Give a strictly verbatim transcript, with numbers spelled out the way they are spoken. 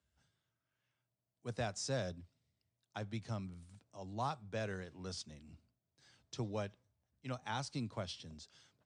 With that said, I've become a lot better at listening to what, you know, asking questions.